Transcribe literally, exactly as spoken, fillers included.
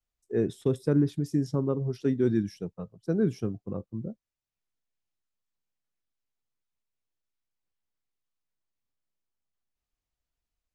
e, sosyalleşmesi insanların hoşuna gidiyor diye düşünüyorum kankam. Sen ne düşünüyorsun bu konu hakkında?